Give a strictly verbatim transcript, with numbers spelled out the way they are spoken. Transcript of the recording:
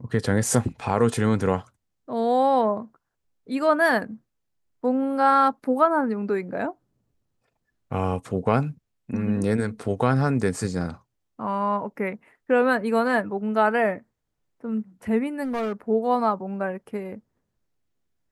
오케이, 정했어. 바로 질문 들어와. 어, 이거는 뭔가 보관하는 용도인가요? 아, 보관? 음, 음. 얘는 보관하는 데 쓰지 않아. 어, 오케이. 그러면 이거는 뭔가를 좀 재밌는 걸 보거나 뭔가 이렇게